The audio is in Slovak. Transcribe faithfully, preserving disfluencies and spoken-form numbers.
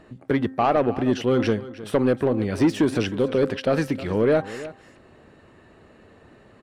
príde pár alebo príde človek, že som neplodný a zisťuje sa, že kto to je, tak štatistiky hovoria,